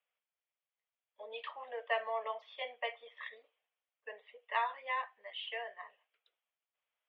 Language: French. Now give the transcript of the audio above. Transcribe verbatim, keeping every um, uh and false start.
On y trouve notamment l'ancienne pâtisserie Confeitaria Nacional.